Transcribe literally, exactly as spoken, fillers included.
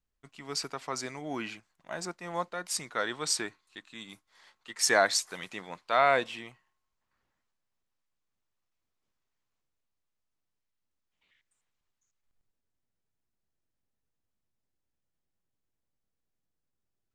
do que você tá fazendo hoje. Mas eu tenho vontade sim, cara. E você? O que que, o que que você acha? Você também tem vontade?